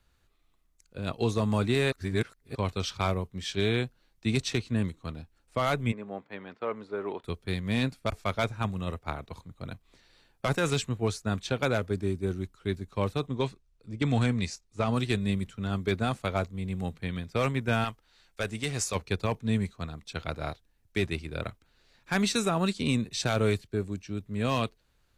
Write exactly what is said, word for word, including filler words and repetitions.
اوضاع مالی کارتاش خراب میشه دیگه چک نمیکنه، فقط مینیمم پیمنت ها رو میذاره رو اوتو پیمنت و فقط همونا رو پرداخت میکنه. وقتی ازش میپرسیدم چقدر بدهی داری روی کریدیت کارتات، میگفت دیگه مهم نیست، زمانی که نمیتونم بدم فقط مینیمم پیمنت ها رو میدم و دیگه حساب کتاب نمیکنم چقدر بدهی دارم. همیشه زمانی که این شرایط به وجود میاد